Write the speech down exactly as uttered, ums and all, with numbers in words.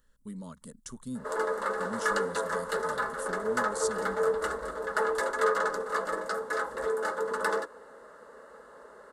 We might get took in, and wish all was back again before all was said and done.